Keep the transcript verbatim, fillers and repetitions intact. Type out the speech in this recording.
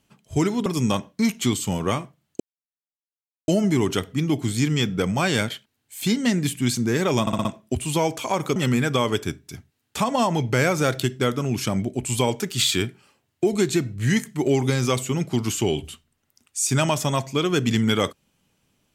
Hollywood ardından üç yıl sonra on bir Ocak bin dokuz yüz yirmi yedi'de Mayer, film endüstrisinde yer alan otuz altı arkadaşını yemeğine davet etti. Tamamı beyaz erkeklerden oluşan bu otuz altı kişi o gece büyük bir organizasyonun kurucusu oldu. Sinema sanatları ve bilimleri